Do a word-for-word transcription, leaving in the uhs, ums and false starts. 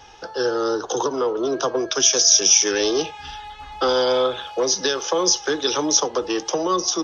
고급나 운영 타봉 토시스 주변이 어 once their France big hamsok but the Thomas